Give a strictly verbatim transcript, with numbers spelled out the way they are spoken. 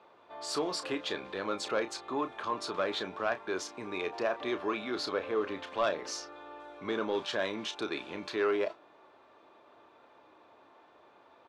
Source Kitchen demonstrates good conservation practice in the adaptive reuse of a heritage place. Minimal change to the interior